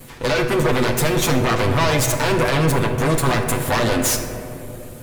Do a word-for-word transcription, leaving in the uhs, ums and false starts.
It opens with an attention-grabbing heist and ends with a brutal act of violence.